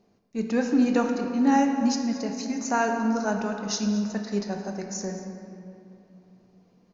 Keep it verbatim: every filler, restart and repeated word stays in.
Wir dürfen jedoch den Inhalt nicht mit der Vielzahl unserer dort erschienenen Vertreter verwechseln.